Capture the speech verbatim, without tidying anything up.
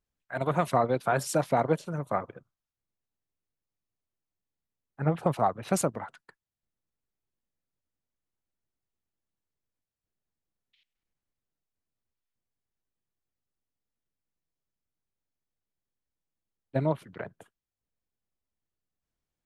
انا بفهم في العربيات، فعايز تسال في العربيات فاسال في العربيات. انا بفهم في العربيات فاسال براحتك. ده نوع في البراند.